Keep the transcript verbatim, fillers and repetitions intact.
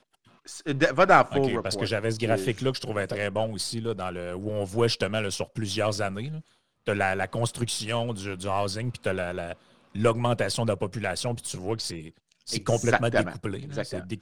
Va dans Full okay, Report. Parce que j'avais ce graphique-là que je trouvais très bon aussi, là, dans le, où on voit justement là, sur plusieurs années, tu as la, la construction du, du housing, puis tu as la, la, l'augmentation de la population, puis tu vois que c'est, c'est complètement découplé. C'est dé,